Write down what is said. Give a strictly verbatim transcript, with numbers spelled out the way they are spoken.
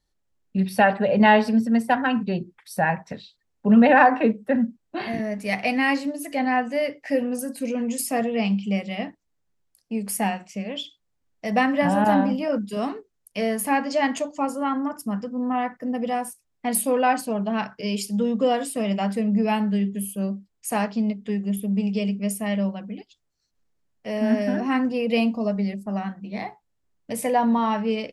Yükseltiyor. Enerjimizi mesela hangi renk yükseltir? Bunu merak ettim. Evet ya, enerjimizi genelde kırmızı, turuncu, sarı renkleri yükseltir. E, Ben biraz zaten Ha, biliyordum. E, sadece hani çok fazla da anlatmadı. Bunlar hakkında biraz hani sorular sordu. Ha, e, işte duyguları söyledi. Atıyorum güven duygusu, sakinlik duygusu, bilgelik vesaire olabilir. hı E, hı. Hangi renk olabilir falan diye. Mesela mavi